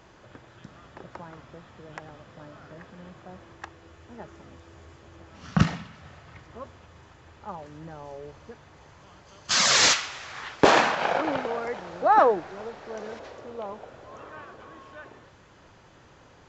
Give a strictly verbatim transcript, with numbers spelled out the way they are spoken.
The flying fish, do they have all the flying fish and stuff? I got so much stuff. Oh, oh no. Yep. Oh Lord. Whoa! Another splitter. Too low.